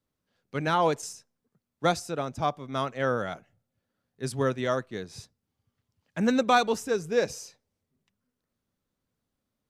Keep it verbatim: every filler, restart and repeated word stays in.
But now it's rested on top of Mount Ararat, is where the ark is. And then the Bible says this.